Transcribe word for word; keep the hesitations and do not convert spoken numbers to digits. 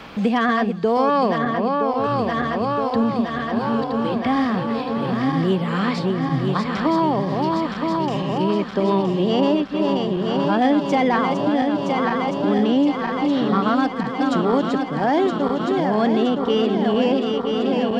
ध्यान दो, तुम बेटा निराश मत हो। खेतों में हल चलाओ, उन्हें हाथ जोत कर होने के लिए